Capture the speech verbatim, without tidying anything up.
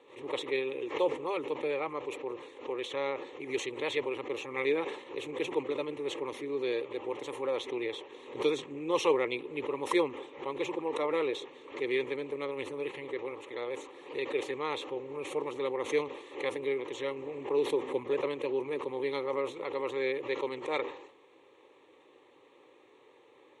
Es casi que el top, ¿no? El tope de gama, pues por, por esa idiosincrasia, por esa personalidad, es un queso completamente desconocido de, de puertas afuera de Asturias. Entonces no sobra ni, ni promoción para un queso como el Cabrales, que evidentemente es una denominación de origen que, bueno, pues que cada vez eh, crece más, con unas formas de elaboración que hacen que, que sea un, un producto completamente gourmet, como bien acabas, acabas de, de comentar.